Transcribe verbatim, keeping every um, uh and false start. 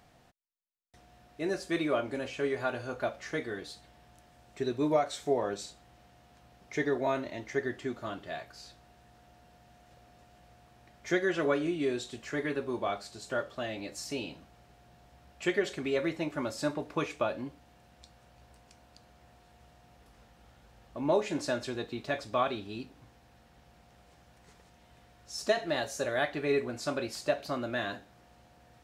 In this video I'm going to show you how to hook up triggers to the BooBox four's trigger one and trigger two contacts. Triggers are what you use to trigger the BooBox to start playing its scene. Triggers can be everything from a simple push button, a motion sensor that detects body heat, step mats that are activated when somebody steps on the mat,